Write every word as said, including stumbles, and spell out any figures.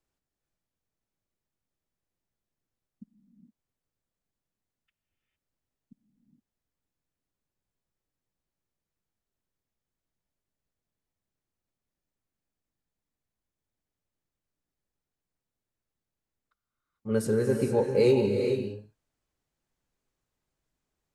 Una cerveza tipo ale.